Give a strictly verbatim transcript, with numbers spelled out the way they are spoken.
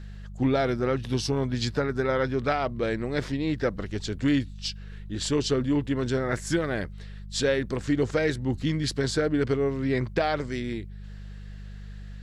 cullare dall'alto suono digitale della Radio D A B, e non è finita, perché c'è Twitch, il social di ultima generazione, c'è il profilo Facebook indispensabile per orientarvi